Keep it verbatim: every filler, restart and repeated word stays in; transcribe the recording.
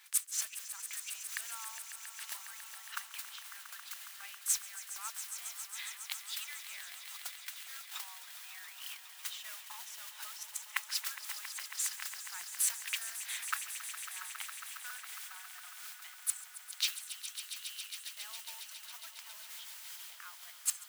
such as Doctor Jane Goodall, former U N High Commissioner for Human Rights Mary Robinson, and Peter Yarrow of Peter, Paul, and Mary. The show also hosts expert voices from the private sector, academia, and labor and environmental movements. G G G G is available to public television media outlets